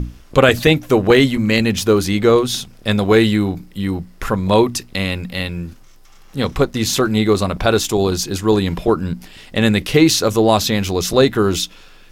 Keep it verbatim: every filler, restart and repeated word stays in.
But I think the way you manage those egos and the way you you promote and and you know put these certain egos on a pedestal is is really important. And in the case of the Los Angeles Lakers,